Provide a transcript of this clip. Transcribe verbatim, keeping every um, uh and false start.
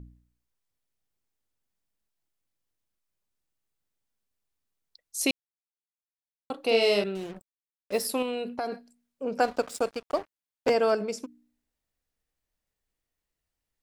Sí, porque mm, es un tan, un tanto exótico, pero al mismo